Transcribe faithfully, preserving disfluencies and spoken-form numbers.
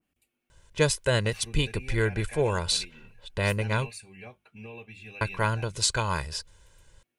Just then its peak appeared before us, standing out in the background of the skies.